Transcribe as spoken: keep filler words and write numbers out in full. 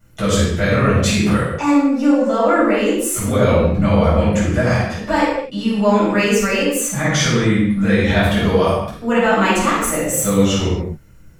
Does it better and cheaper. And you'll lower rates? Well, no, I won't do that. But you won't raise rates? Actually, they have to go up. What about my taxes? Those will